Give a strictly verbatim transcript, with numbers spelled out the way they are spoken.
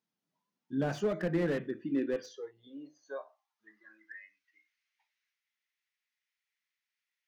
La sua carriera ebbe fine verso l'inizio degli anni venti.